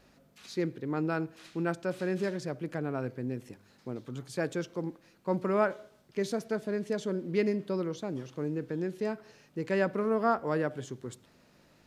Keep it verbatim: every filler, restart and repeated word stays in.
Siempre mandan unas transferencias que se aplican a la dependencia. Bueno, pues lo que se ha hecho es comprobar que esas transferencias son, vienen todos los años, con independencia de que haya prórroga o haya presupuesto.